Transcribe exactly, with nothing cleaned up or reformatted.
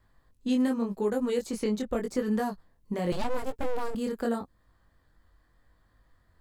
இன்னமும் கூட முயற்சி செஞ்சு படிச்சிருந்தா நிறைய மதிப்பெண் வாங்கியிருக்கலாம்.